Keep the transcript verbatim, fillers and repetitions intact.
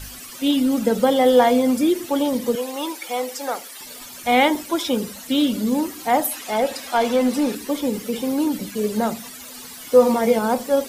P U L L I N G, pulling. Pulling means खींचना. And pushing, P U S H I N G, pushing. Pushing means धकेलना. तो हमारे हाथ